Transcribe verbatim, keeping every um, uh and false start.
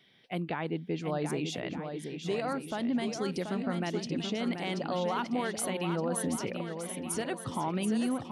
and guided visualization. And guided visualization. They are fundamentally are different, fundamentally from, meditation different from meditation and a lot more exciting to listen to. Instead of calming you